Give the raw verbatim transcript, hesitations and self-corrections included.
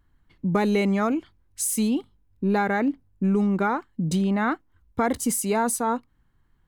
Ballenyol, C. Laral, Lunga, Dina, Parti Siyasa,